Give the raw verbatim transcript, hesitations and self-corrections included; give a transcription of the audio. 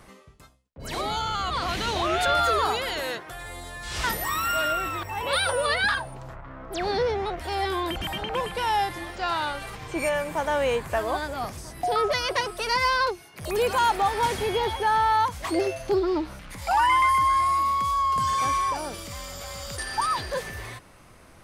와, 바다 엄청 조용해. 와, 뭐야? 너무 행복해요. 행복해, 진짜. 지금 바다 위에 있다고? 맞아. 전생에 다 기다려. 우리가 먹어주겠어. 맛있어.